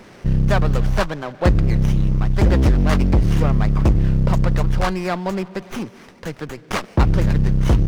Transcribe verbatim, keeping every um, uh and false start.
double oh seven, I'm wiping your team. I think that you're lighting cause you are my queen. Pop like I'm twenty, I'm only fifteen. Play for the game, I play for the team.